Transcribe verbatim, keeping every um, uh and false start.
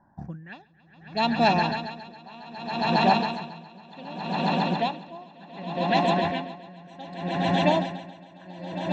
Kuna גם בארץ וגם בציבור שלו, וגם פה אתם באמת צריכים לנסות ולחשוב